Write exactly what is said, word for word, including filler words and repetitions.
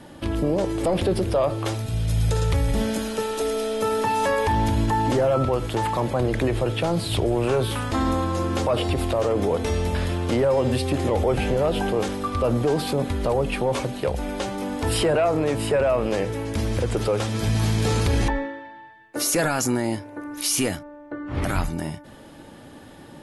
Ну, потому что это так. Я работаю в компании Clifford Chance уже почти второй год. И я вот действительно очень рад, что добился того, чего хотел. Все равные, все равные. Это точно. Все разные, все равные.